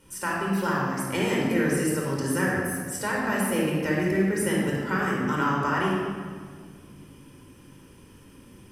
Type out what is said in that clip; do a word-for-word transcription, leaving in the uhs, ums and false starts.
Stopping flowers and irresistible desserts. Start by saving thirty-three percent with Prime on all body